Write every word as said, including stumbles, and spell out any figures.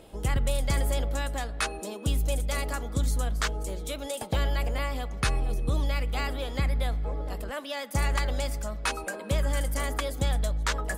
Got a band down, this ain't a propeller. Man, we spend a dime, copping Gucci sweaters. Said the drippin' niggas drowning, I cannot help them. Used to boom, now the guys, we are not the devil. Got Colombia ties out of Mexico. Got the beds a hundred times, still smell dope. Got